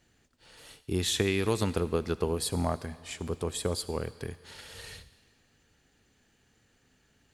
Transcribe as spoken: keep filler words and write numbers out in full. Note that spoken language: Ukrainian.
І ще й розум треба для того всього мати, щоб то все освоїти.